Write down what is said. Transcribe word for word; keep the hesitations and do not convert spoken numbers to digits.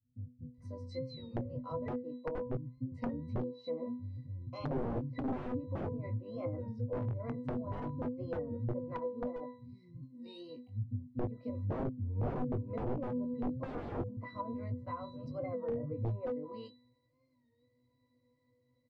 access to too many other people, temptation, and too many people in your D Ms, or you're in someone else's D Ms, because now you have the, you can millions of people, hundreds, thousands, whatever, every day, every week.